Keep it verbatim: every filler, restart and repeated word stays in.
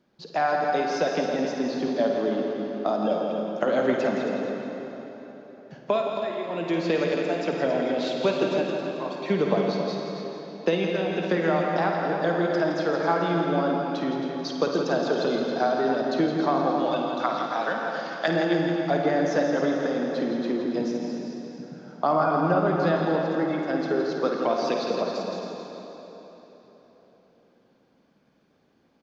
Just add a second instance to every uh, node, or every tensor. But say you want to do, say, like a tensor pair, and you're going to split the tensor across two devices. Then you have to figure out after every tensor, how do you want to split the tensor? So you add in a two comma one timing pattern, and then you again set everything to two instances. Um, I have another example of three D tensors split across six devices.